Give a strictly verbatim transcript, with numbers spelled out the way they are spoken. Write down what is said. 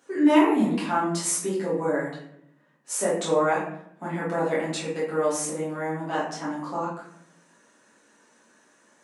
"Marian come to speak a word," said Dora when her brother entered the girls' sitting room about ten o'clock.